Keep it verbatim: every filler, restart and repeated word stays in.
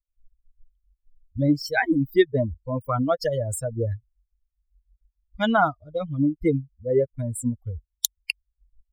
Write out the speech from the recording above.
Manhyia ahemfie bɛn kɔmfa nnɔkye ayɛ asabea. Kwan a ɔda hɔn ntam bɛyɛ kwan sin kɔ.